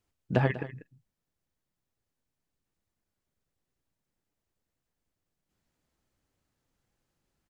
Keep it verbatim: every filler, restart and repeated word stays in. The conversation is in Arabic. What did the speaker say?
ده حاجة.